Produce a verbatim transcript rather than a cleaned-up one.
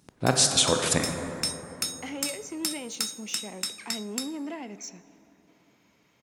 That's the sort of thing. Я этих женщин смущают. Они мне нравятся.